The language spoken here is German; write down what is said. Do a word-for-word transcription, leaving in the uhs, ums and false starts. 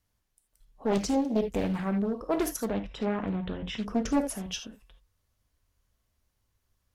Heute lebt er in Hamburg und ist Redakteur einer deutschen Kulturzeitschrift.